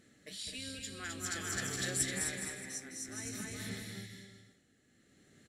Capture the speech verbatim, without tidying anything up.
A huge milestone just happened.